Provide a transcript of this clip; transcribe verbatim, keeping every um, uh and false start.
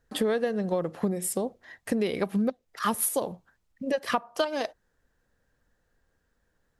줘야 되는 거를 보냈어. 근데 얘가 분명 봤어. 근데 답장을